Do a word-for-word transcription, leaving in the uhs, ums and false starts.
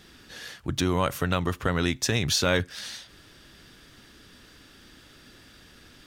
would do all right for a number of Premier League teams. So